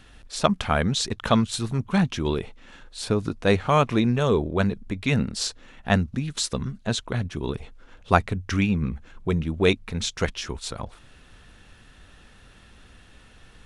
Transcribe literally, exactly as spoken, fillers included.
Sometimes it comes to them gradually, so that they hardly know when it begins, and leaves them as gradually, like a dream when you wake and stretch yourself.